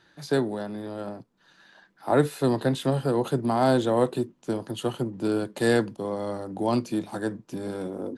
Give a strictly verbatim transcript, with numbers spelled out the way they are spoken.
حسابه يعني. عارف ما كانش واخد واخد معاه جواكت، ما كانش واخد كاب، جوانتي، الحاجات دي